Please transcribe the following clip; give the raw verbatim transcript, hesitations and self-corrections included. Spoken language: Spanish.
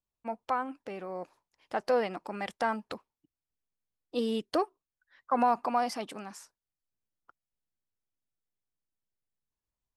Como pan, pero trato de no comer tanto. ¿Y tú? ¿Cómo, cómo desayunas?